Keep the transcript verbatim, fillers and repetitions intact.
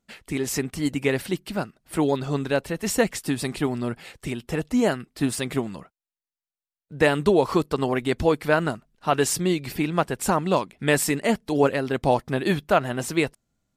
till sin tidigare flickvän från hundratrettiosex tusen kronor till trettioen tusen kronor. Den då sjuttonårige pojkvännen hade smygfilmat ett samlag med sin ett år äldre partner utan hennes vet.